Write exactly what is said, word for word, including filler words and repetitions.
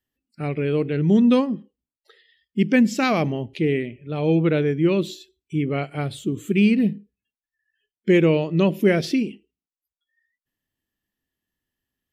alrededor del mundo y pensábamos que la obra de Dios iba a sufrir, pero no fue así.